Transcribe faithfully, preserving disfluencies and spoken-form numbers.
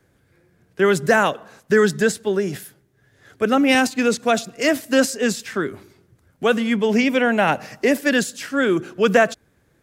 There was doubt. There was disbelief. But let me ask you this question. If this is true, whether you believe it or not, if it is true, would that